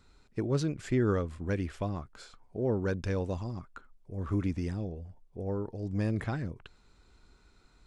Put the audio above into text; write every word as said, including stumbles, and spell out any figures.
It wasn't fear of Reddy Fox, or Redtail the Hawk, or Hooty the Owl, or Old Man Coyote.